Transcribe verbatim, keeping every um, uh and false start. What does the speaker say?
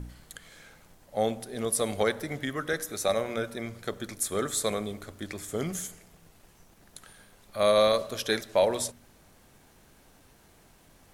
Und in unserem heutigen Bibeltext, wir sind noch nicht im Kapitel zwölf, sondern im Kapitel fünf, äh, da stellt Paulus